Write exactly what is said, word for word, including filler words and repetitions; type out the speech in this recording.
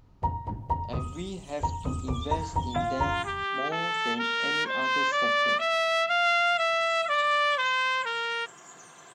And we have to invest in them more than any other sector.